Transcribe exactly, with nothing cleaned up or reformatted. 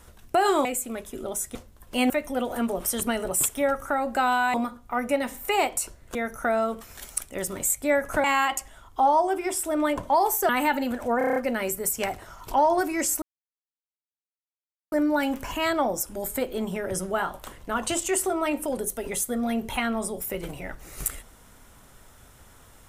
Boom! I see my cute little skin. And perfect little envelopes. There's my little scarecrow guy. Are gonna fit scarecrow. There's my scarecrow hat. All of your slimline. Also, I haven't even organized this yet. All of your slimline panels will fit in here as well. Not just your slimline foldeds, but your slimline panels will fit in here.